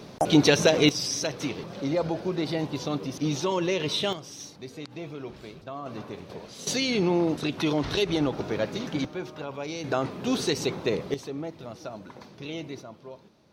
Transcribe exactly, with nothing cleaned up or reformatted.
Kinshasa est saturé. Il y a beaucoup de jeunes qui sont ici. Ils ont leur chance de se développer dans les territoires. Si nous structurons très bien nos coopératives, ils peuvent travailler dans tous ces secteurs et se mettre ensemble, créer des emplois.